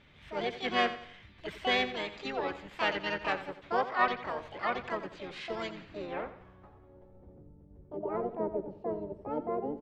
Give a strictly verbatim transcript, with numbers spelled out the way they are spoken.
So if you have the same uh, keywords inside the meta tags of both articles, the article that you're showing here, and the article that is showing in the side body,